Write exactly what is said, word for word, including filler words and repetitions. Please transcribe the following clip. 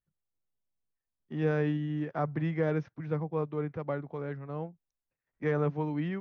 E aí a briga era se podia usar calculadora em trabalho do colégio ou não. E aí ela evoluiu